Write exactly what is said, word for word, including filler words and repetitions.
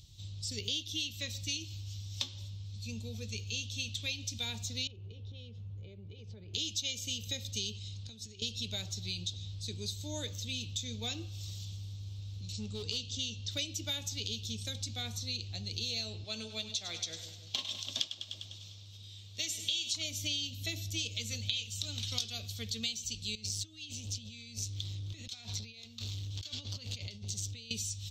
So the A K fifty, you can go with the A K twenty battery. A K, um, sorry, H S A fifty comes with the A K battery range. So it goes four, three, two, one. You can go A K twenty battery, A K thirty battery, and the A L one oh one charger. This H S A fifty is an excellent product for domestic use. So easy to use. Put the battery in, double click it into space.